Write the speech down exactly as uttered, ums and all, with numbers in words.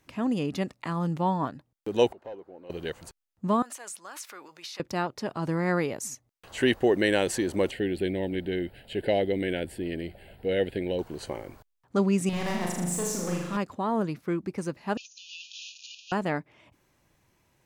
County Agent Alan Vaughn. The local public won't know the difference. Vaughn says less fruit will be shipped out to other areas. Shreveport may not see as much fruit as they normally do. Chicago may not see any, but everything local is fine. Louisiana has consistently high-quality fruit because of heavy weather